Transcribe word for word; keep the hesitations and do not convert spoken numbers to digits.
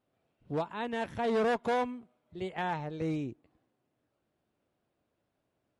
wa ana khairukum li ahli.